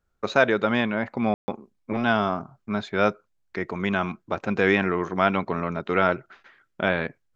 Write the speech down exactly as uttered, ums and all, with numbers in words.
Rosario también, ¿no? Es como una, una ciudad que combina bastante bien lo urbano con lo natural. Eh,